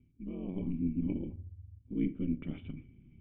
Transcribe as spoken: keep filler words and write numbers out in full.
But no, we couldn't trust him.